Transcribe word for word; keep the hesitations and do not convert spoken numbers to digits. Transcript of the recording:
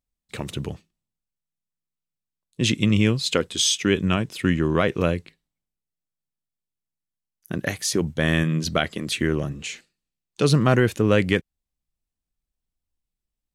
comfortable. As you inhale, start to straighten out through your right leg. And exhale, bends back into your lunge. Doesn't matter if the leg gets